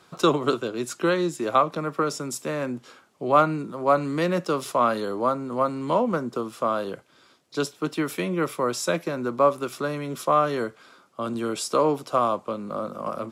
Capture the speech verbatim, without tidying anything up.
over there. It's crazy. How can a person stand one one minute of fire, one one moment of fire? Just put your finger for a second above the flaming fire on your stove top, on, on, on